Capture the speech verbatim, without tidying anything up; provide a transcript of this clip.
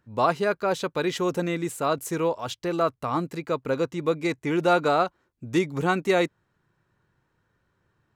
ಬಾಹ್ಯಾಕಾಶ ಪರಿಶೋಧನೆಲಿ ಸಾಧ್ಸಿರೋ ಅಷ್ಟೆಲ್ಲ ತಾಂತ್ರಿಕ ಪ್ರಗತಿ ಬಗ್ಗೆ ತಿಳ್ದಾಗ ದಿಗ್ಭ್ರಾಂತಿ ಆಯ್ತು.